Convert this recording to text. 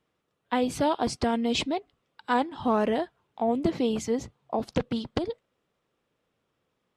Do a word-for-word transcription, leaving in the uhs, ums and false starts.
I saw astonishment and horror on the faces of the people.